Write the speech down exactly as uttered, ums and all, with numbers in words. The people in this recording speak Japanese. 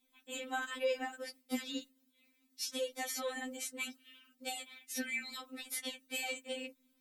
で、まあ、あるいは売ったりしていたそうなんですね。で、それを見つけて、で、